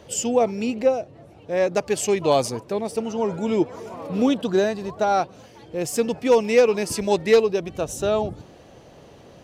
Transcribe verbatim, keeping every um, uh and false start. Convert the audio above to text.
sua amiga é, da pessoa idosa. Então nós temos um orgulho muito grande de estar é, sendo pioneiro nesse modelo de habitação.